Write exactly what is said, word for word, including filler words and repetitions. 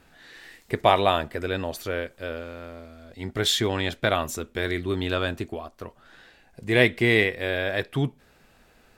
che parla anche delle nostre eh, impressioni e speranze per il duemilaventiquattro. Direi che eh, è tutto.